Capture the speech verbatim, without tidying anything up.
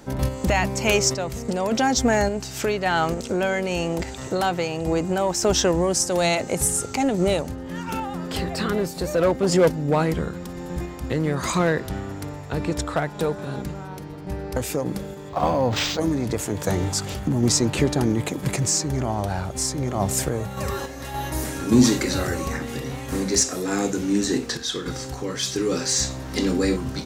That taste of no judgment, freedom, learning, loving, with no social rules to it, it's kind of new. Kirtan is just, it opens you up wider, and your heart uh, gets cracked open. I feel, oh, so many different things. When we sing Kirtan, you can, we can sing it all out, sing it all through. Music is already happening. We just allow the music to sort of course through us in a way we